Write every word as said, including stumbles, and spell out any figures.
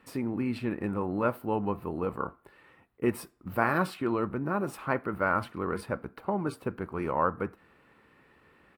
lesion in the left lobe of the liver. It's vascular, but not as hypervascular as hepatomas typically are, but